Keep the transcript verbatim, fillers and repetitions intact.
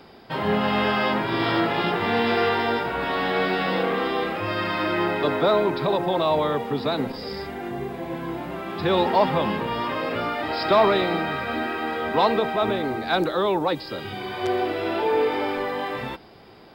The Bell Telephone Hour presents Till Autumn, starring Rhonda Fleming and Earl Wrightson.